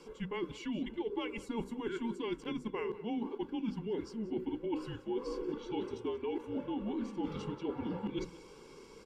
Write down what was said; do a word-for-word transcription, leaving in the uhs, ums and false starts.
you about the short. You gotta back yourself to wear shorts out. Tell us about it. Well, my colours are white and silver for the past two fights. I just like to stand out for. No, what? It's time to switch up a little bit. Let's